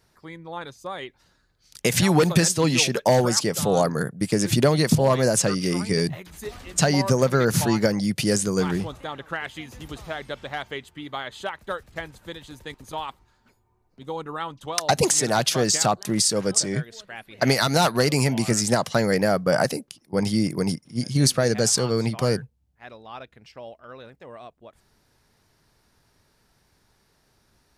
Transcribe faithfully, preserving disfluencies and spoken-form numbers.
clean the line of sight. If you win pistol, you should always get full armor, because if you don't get full armor, that's how you get E Q'd. That's how you deliver a free gun U P S delivery. Down to Crashies. He was tagged up to half H P by a shock dart. Tens finishes things off. We go into round twelve. I think Sinatra is top three Sova too. I mean, I'm not rating him because he's not playing right now, but I think when he when he he, he was probably the best Sova when he played. Had a lot of control early. I think they were up what